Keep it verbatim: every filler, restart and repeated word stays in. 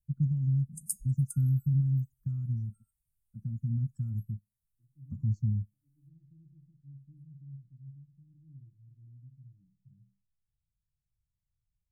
porque o valor dessas coisas são mais caros aqui. Acaba sendo mais caro aqui para consumir.